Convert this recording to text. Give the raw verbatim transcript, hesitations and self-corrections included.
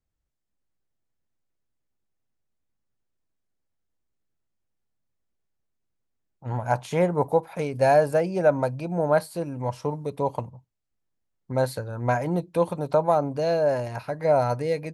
هتشهر بكبحي ده زي لما تجيب ممثل مشهور بتخنه مثلا، مع ان التخن طبعا ده حاجة عادية